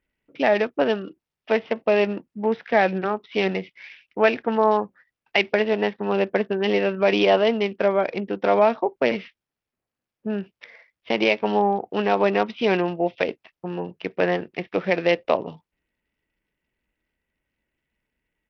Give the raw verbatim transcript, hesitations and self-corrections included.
Claro, podem- pues se pueden buscar, ¿no? Opciones. Igual como hay personas como de personalidad variada en el traba- en tu trabajo, pues mm, sería como una buena opción un buffet, como que puedan escoger de todo.